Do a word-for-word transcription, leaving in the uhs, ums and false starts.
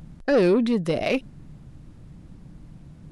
Oh, did they?